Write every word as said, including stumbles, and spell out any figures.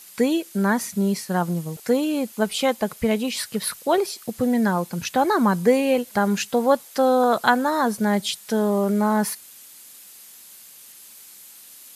ты нас с ней сравнивал. Ты вообще так периодически вскользь упоминал, там, что она модель, там, что вот э, она, значит, э, на